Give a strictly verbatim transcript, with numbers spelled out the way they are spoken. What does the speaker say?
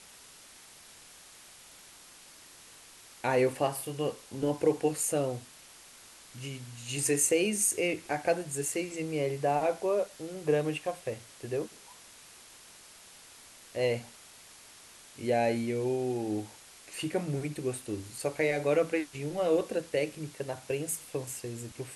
Aí eu faço no, numa proporção de dezesseis e- a cada dezesseis mililitros d'água, um grama de café, entendeu? É. E aí eu fica muito gostoso. Só que aí agora eu aprendi uma outra técnica na prensa francesa que eu